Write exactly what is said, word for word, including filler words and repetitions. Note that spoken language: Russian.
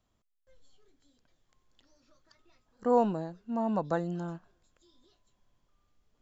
роме мама больна